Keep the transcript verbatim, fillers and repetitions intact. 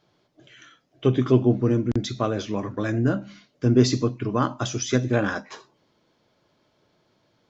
Tot i que el component principal és l'hornblenda, també s'hi pot trobar associat granat.